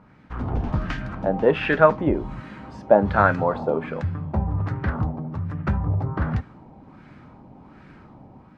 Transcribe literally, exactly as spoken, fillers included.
And this should help you spend time more social.